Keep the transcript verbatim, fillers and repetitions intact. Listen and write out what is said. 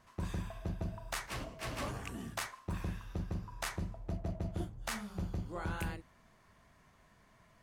Grind.